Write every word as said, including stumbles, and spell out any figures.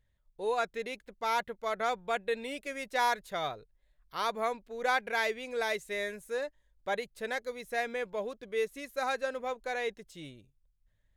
ओ अतिरिक्त पाठ पढ़ब बड्ड नीक विचार छल! आब हम पूरा ड्राइविंग लाइसेंस परीक्षणक विषयमे बहुत बेसी सहज अनुभव करैत छी।